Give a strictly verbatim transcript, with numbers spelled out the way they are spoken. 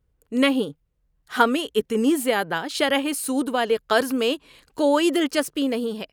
نہیں! ہمیں اتنی زیادہ شرح سود والے قرض میں کوئی دلچسپی نہیں ہے۔